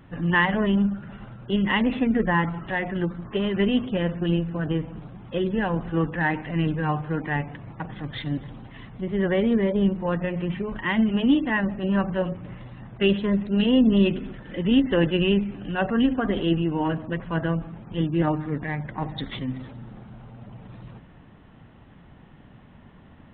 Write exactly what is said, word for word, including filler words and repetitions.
narrowing. In addition to that, try to look very carefully for this L V outflow tract and L V outflow tract obstructions. This is a very very important issue, and many times many of the patients may need re-surgeries not only for the A V walls but for the L V outflow tract obstructions.